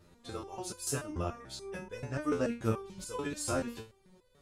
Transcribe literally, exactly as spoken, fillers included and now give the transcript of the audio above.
to the loss of seven lives and then never let it go, so they decided to